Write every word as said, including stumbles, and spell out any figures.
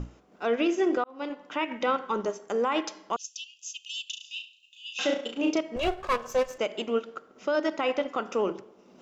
A recent government crackdown on the elite ostensibly to ignited new concerns that it would further tighten control.